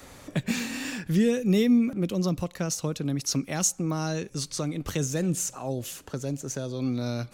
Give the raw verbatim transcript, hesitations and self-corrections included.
Wir nehmen mit unserem Podcast heute nämlich zum ersten Mal sozusagen in Präsenz auf. Präsenz ist ja so ein